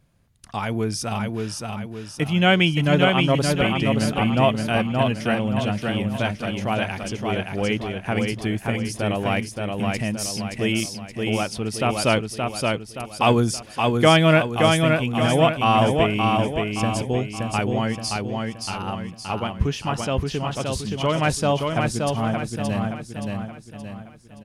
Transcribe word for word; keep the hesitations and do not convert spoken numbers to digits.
I was, um, I was, um, I was. If you know me, you know that I'm not a speed demon. I'm not, I'm not an adrenaline junkie. In fact, I try to actively avoid having to do things that are like that are like intensely, all that sort of stuff. So, so I was, I was going on it, going on it. You know what? I'll be, I'll be sensible. I won't, I won't, um, I won't push myself too much. I'll just enjoy myself, have a good time, and then, and then, and then.